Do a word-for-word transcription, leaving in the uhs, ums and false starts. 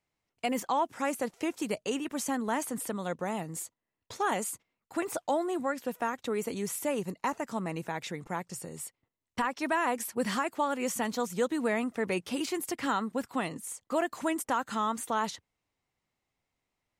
And is all priced at fifty to eighty percent less than similar brands. Plus, Quince only works with factories that use safe and ethical manufacturing practices. Pack your bags with high-quality essentials you'll be wearing for vacations to come with Quince. Go to quince dot com slash